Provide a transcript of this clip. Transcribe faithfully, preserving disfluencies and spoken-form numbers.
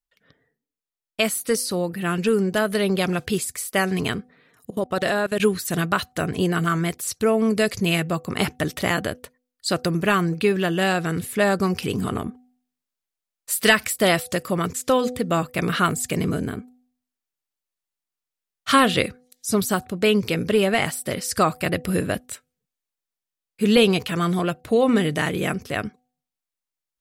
Ester såg hur han rundade den gamla piskställningen och hoppade över rosenrabatten innan han med ett språng dök ner bakom äppelträdet så att de brandgula löven flög omkring honom. Strax därefter kom han stolt tillbaka med handsken i munnen. Harry, som satt på bänken bredvid Ester, skakade på huvudet. Hur länge kan han hålla på med det där egentligen?